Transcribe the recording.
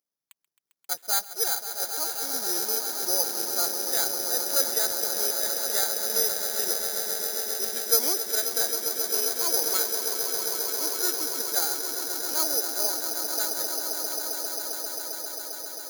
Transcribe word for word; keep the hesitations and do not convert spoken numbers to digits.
Asase a ɛtɔ so mmienu wɔ nsase a ɛtwa wiase ho ahyia ne Venus. Nhwehwɛmu kyerɛ sɛ nka wɔ Mars, wofiri Jupiter na wokɔ Saturn.